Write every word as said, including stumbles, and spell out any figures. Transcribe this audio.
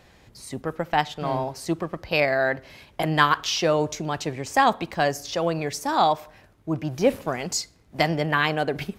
super professional, mm. super prepared, and not show too much of yourself, because showing yourself would be different than the nine other people